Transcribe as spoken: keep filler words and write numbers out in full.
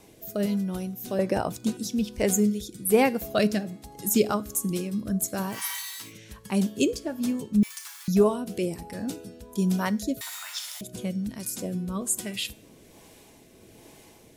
wundervollen neuen Folge, auf die ich mich persönlich sehr gefreut habe, sie aufzunehmen. Und zwar ein Interview mit Jor Berge, den manche von euch vielleicht kennen als der Maustasch